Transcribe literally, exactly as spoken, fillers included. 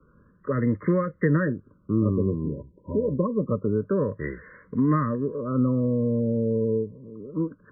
あれに加わってないわけですよ。それはなぜかというと、まあ、あのー、